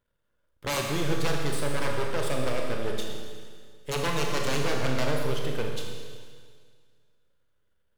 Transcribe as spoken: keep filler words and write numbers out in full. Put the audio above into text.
ପ୍ରାୟ ଦୁଇ ହଜାର କିସମର ବୁଟ ସଂଗ୍ରହ କରିଅଛି ଏବଂ ଏକ ଜୈବ ଭଣ୍ଡାର ସୃଷ୍ଟି କରିଛି।